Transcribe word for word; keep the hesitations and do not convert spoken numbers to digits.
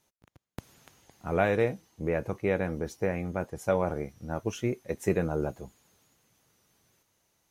Hala ere, behatokiaren beste hainbat ezaugarri nagusi ez ziren aldatu.